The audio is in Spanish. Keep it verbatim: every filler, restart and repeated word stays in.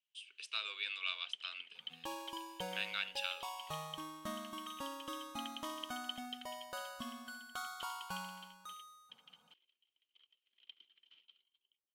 He estado viéndola bastante. Me ha enganchado.